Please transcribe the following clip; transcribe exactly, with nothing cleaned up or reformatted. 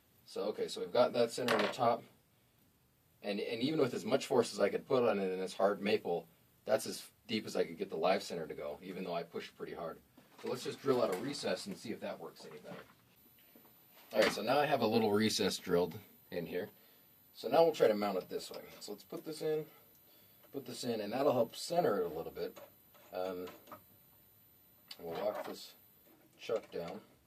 So, okay, so we've got that center on the top, and, and even with as much force as I could put on it in this hard maple, that's as deep as I could get the live center to go, even though I pushed pretty hard. So let's just drill out a recess and see if that works any better. Alright, so now I have a little recess drilled in here. So now we'll try to mount it this way. So let's put this in, put this in, and that'll help center it a little bit. Um, we'll walk this chuck down.